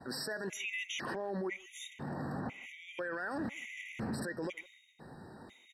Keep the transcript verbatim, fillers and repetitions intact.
The seventeen inch chrome wheel way around. Let's take a look.